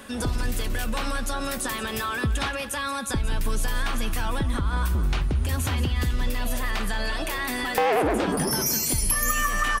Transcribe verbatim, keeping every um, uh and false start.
จนมันเจ็บระบมมาจนมันใจมันนอนรักร้อยไปจ้างว่าใจมาผู้สาวที่เขาเล่นหอกังไฟในงานมันนั่งสถานจะล้างกันมันจะตอบสุดแทน